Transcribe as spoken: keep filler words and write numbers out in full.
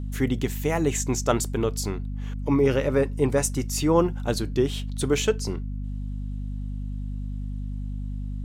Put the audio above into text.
für die gefährlichsten Stunts benutzen, um ihre Investition, also dich, zu beschützen.